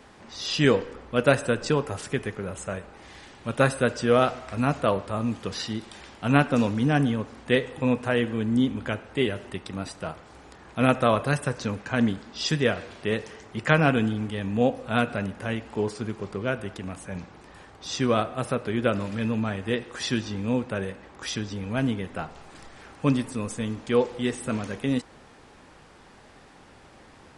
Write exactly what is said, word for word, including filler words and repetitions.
主よ、私たちを助けてください。私たちはあなたを頼むとし、あなたの皆によってこの大軍に向かってやってきました。あなたは私たちの神、主であって、いかなる人間もあなたに対抗することができません。主はアサとユダの目の前でクシュ人を撃たれ、クシュ人は逃げた。本日の宣教、イエス様だけに